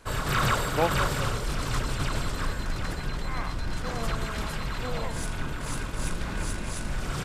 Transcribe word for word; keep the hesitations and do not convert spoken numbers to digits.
Volta.